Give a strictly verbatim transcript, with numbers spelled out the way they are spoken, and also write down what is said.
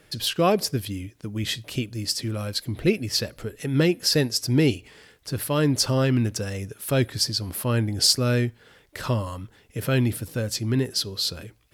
subscribe to the view that we should keep these two lives completely separate, it makes sense to me to find time in the day that focuses on finding slow, calm, if only for thirty minutes or so.